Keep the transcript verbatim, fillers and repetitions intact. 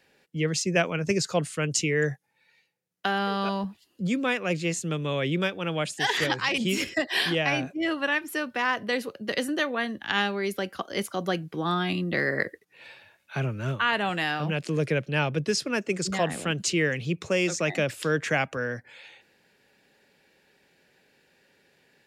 You ever see that one? I think it's called Frontier. Oh, uh, you might like Jason Momoa. You might want to watch this show. I he, do. Yeah, I do, but I'm so bad. There's, there, isn't there one uh, where he's like, it's called like Blind or I don't know. I don't know. I'm gonna have to look it up now. But this one I think is no, called Frontier, and he plays okay. like a fur trapper.